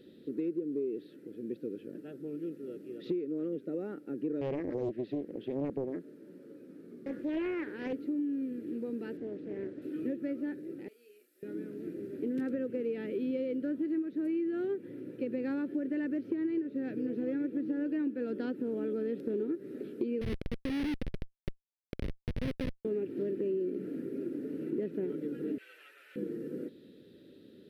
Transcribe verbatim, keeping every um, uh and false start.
Petit i hem vist, doncs hem vist tot això. Estàs molt lluny tu d'aquí? Sí, no, no, estava aquí darrere, a l'edifici, o sigui, una poma. Afuera ha hecho un bombazo, o sea, nos pesa en una peluquería. Y entonces hemos oído que pegaba fuerte la persiana y nos, nos habíamos pensado que era un pelotazo o algo de esto, ¿no? Y digo, más fuerte y ya está.